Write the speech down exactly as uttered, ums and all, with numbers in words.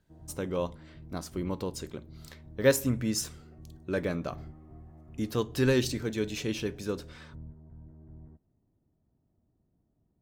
z tego na swój motocykl. Rest in peace, legenda. I to tyle, jeśli chodzi o dzisiejszy epizod